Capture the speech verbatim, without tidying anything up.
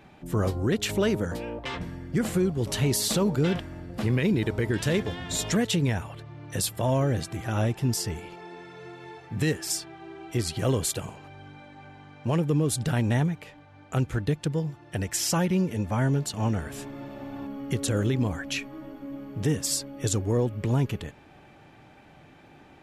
For a rich flavor, your food will taste so good, you may need a bigger table, stretching out as far as the eye can see. This is Yellowstone, one of the most dynamic, unpredictable, and exciting environments on Earth. It's early March. This is a world blanketed